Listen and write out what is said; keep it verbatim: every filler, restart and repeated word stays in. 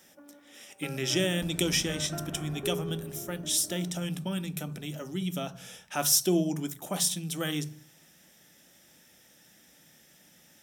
In Niger, negotiations between the government and French state-owned mining company Areva have stalled, with questions raised